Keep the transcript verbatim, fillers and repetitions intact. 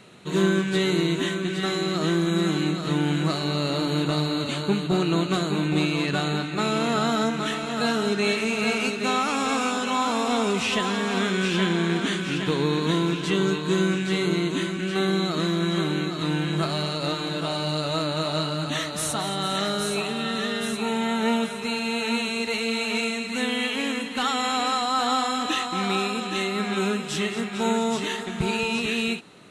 तुम्हारा बोलो ना मेरा नाम करेगा रोशन, दो जग में नाम तुम्हारा। साइल हूँ तेरे दर का, मिले मुझको भी